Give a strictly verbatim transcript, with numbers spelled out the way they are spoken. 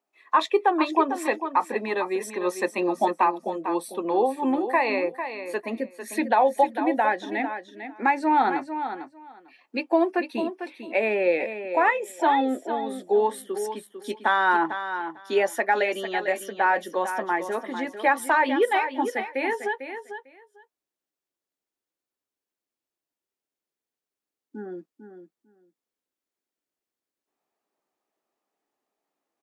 Acho que também, Acho que quando, também você, quando a primeira vez que você tem um contato com um gosto novo, nunca é. Você tem que você se dar a oportunidade, né? né? Mas, Ana, Mas, Ana me conta me aqui, conta aqui é, é, quais são quais os gostos, gostos que, que, tá, que, tá, que essa galerinha, essa galerinha dessa idade gosta mais? Eu acredito que açaí, né? Açaí, com certeza. Com certeza. Hum, hum, hum.